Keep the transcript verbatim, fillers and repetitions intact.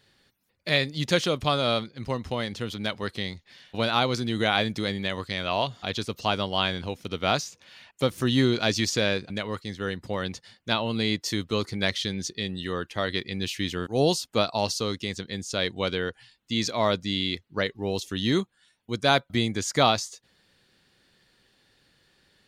And you touched upon an important point in terms of networking. When I was a new grad, I didn't do any networking at all. I just applied online and hoped for the best. But for you, as you said, networking is very important, not only to build connections in your target industries or roles, but also gain some insight whether these are the right roles for you. With that being discussed,